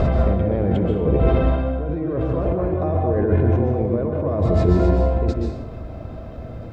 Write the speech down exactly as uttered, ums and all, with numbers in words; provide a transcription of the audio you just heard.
and manageability. Whether you're a frontline operator controlling vital processes,